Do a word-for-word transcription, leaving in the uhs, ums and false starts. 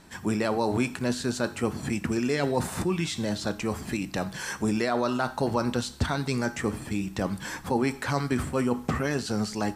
We lay our weaknesses at your feet. We lay our foolishness at your feet. We lay our lack of understanding at your feet. For we come before your presence like